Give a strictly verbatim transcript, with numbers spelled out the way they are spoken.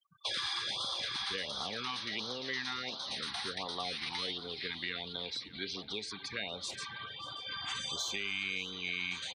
Yeah, I don't know if you can hear me or not. I'm not sure how loud the volume is going to be on this. This is just a test to see